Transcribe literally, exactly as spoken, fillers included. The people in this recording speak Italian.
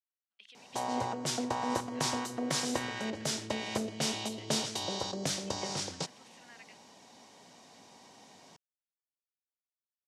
E che mi piace